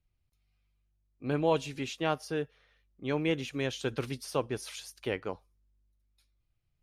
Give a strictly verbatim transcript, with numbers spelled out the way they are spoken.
"My, młodzi wieśniacy, nie umieliśmy jeszcze drwić sobie z wszystkiego."